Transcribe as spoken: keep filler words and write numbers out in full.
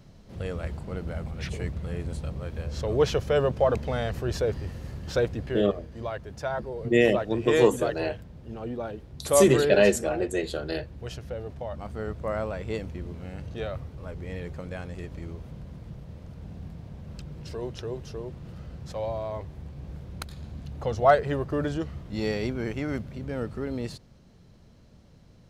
play like quarterback on the trick plays and stuff like that. So what's your favorite part of playing free safety? Safety period. Yeah. You like to tackle? Yeah, you like to hit? You like to, you know, you like coverage? What's your favorite part? My favorite part, I like hitting people, man. Yeah. I like being able to come down and hit people. True, true, true. So, uh, Coach White, he recruited you? Yeah, he he he been recruiting me